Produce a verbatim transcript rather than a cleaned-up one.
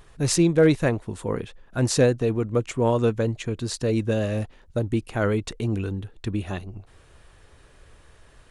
They seemed very thankful for it, and said they would much rather venture to stay there than be carried to England to be hanged.